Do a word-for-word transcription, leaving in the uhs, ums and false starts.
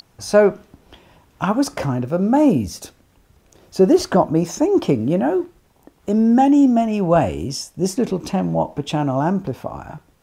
So I was kind of amazed. So this got me thinking, you know, in many, many ways, this little ten watt per channel amplifier